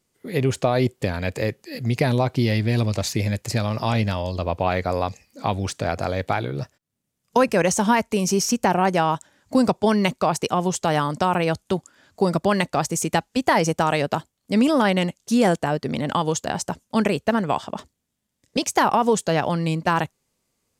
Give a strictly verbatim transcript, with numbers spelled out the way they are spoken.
edustaa itseään, että, että mikään laki ei velvoita siihen, että siellä on aina oltava paikalla avustaja tällä epäilyllä. Oikeudessa haettiin siis sitä rajaa, kuinka ponnekkaasti avustajaa on tarjottu, kuinka ponnekkaasti sitä pitäisi tarjota ja millainen kieltäytyminen avustajasta on riittävän vahva. Miksi tämä avustaja on niin tärkeä?